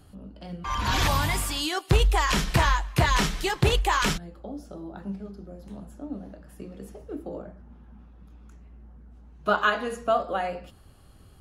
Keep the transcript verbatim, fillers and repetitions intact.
And I wanna see you peacock, cock, cock, you peacock. Like, also, I can kill two birds with one stone. Like, I can see what it's hitting for. But I just felt like